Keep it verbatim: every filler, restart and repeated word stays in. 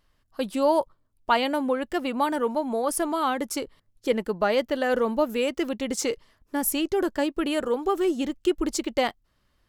ஐயோ, பயணம் முழுக்க விமானம் ரொம்ப மோசமா ஆடுச்சு, எனக்கு பயத்துல ரொம்ப வேர்த்து விட்டுடுச்சு, நான் சீட்டோட கைப்பிடிய ரொம்பவே இறுக்கி பிடிச்சுக்கிட்டேன்.